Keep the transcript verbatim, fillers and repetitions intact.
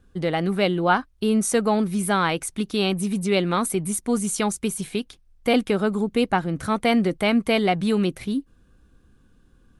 de la nouvelle loi et une seconde visant à expliquer individuellement ces dispositions spécifiques, telles que regroupées par une trentaine de thèmes tels la biométrie,